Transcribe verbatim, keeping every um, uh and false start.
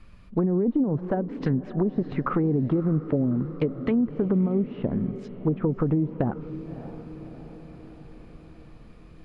When original substance wishes to create a given form, it thinks of the motions which will produce that